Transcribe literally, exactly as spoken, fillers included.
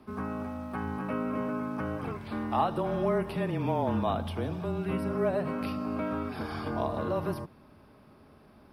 I don't work anymore, my dream is a wreck. All of his